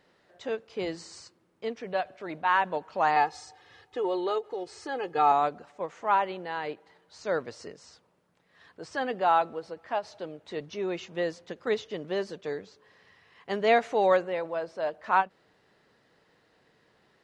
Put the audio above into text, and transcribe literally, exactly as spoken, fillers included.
took his introductory Bible class to a local synagogue for Friday night services. The synagogue was accustomed to Jewish vis- to Christian visitors, and therefore there was a cod-